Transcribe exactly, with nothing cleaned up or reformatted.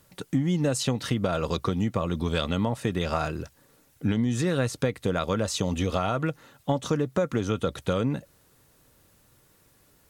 huit nations tribales reconnues par le gouvernement fédéral. Le musée respecte la relation durable entre les peuples autochtones